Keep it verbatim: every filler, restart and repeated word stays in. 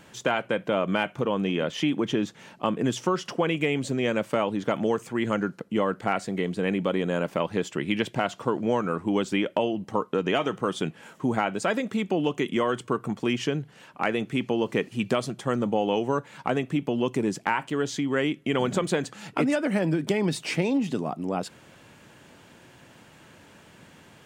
stat that uh, Matt put on the uh, sheet, which is um, in his first twenty games in the N F L, he's got more three hundred yard passing games than anybody in N F L history. He just passed Kurt Warner, who was the old per- uh, the other person who had this. I think people look at yards per completion. I think people look at he doesn't turn the ball over. I think people look at his accuracy rate. You know, in some sense. On the other hand, the game has changed a lot in the last